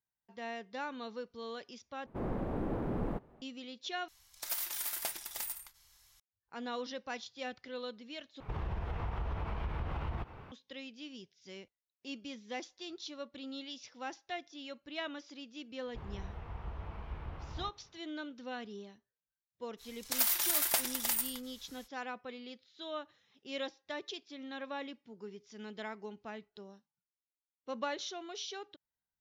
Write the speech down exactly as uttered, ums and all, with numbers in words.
Молодая дама выплыла из-под и величав. Она уже почти открыла дверцу шустрые девицы и беззастенчиво принялись хвастать ее прямо среди бела дня. В собственном дворе портили прическу, негигиенично царапали лицо и расточительно рвали пуговицы на дорогом пальто. По большому счету,